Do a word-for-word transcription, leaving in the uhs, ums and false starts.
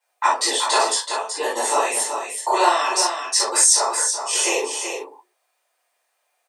Awdurdod, blynyddoedd, gwlad, tywysog, lliw, lliw.